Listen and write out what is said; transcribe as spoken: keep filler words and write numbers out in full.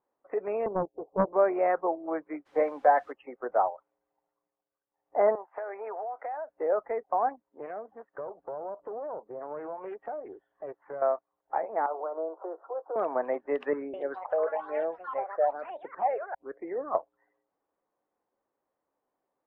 to me, and they said, well, yeah, but we'd be paying back with cheaper dollars. And so you walk out and say, okay, fine, you know, just go blow up the world. You know, what do you want me to tell you? It's, uh, I, I went into Switzerland when they did the, it was called in there, they set up to pay with the euro.